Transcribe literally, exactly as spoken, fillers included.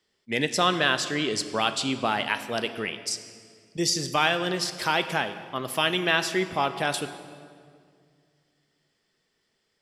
Minutes on Mastery is brought to you by Athletic Greens. This is violinist Kai Kite on the Finding Mastery podcast with